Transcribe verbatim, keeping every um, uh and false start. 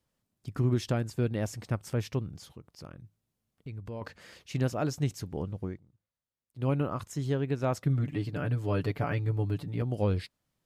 Die Grübelsteins würden erst in knapp zwei Stunden zurück sein. Ingeborg schien das alles nicht zu beunruhigen. Die neunundachtzigjährige saß gemütlich in eine Wolldecke eingemummelt in ihrem Rollstuhl.